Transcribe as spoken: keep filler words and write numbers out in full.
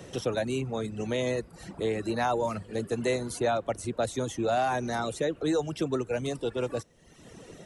Los organismos, Innumet, eh, DINAGUA, bueno, la Intendencia, participación ciudadana, o sea, ha habido mucho involucramiento de todo lo que hace.